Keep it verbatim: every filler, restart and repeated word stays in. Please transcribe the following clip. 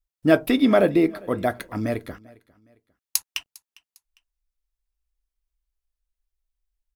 Nyathigi mar adek odak Amerka.